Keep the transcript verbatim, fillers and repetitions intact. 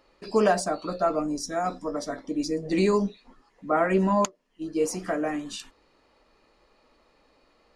La película está protagonizada por las actrices Drew Barrymore y Jessica Lange.